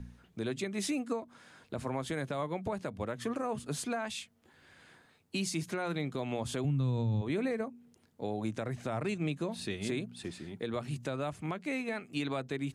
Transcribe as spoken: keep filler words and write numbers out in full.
del ochenta y cinco. La formación estaba compuesta por Axl Rose, Slash, Izzy Stradlin como segundo violero o guitarrista rítmico, sí, ¿sí? Sí, sí. El bajista Duff McKagan y el baterista